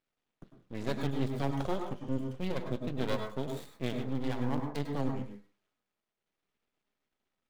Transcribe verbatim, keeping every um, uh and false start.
Les ateliers centraux sont construits à côté de la fosse et régulièrement étendus.